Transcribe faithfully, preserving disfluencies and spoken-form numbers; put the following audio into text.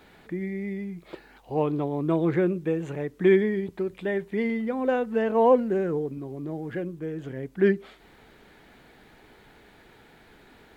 Oh non, non, je ne baiserai plus, toutes les filles ont la vérole. Oh non, non, je ne baiserai plus.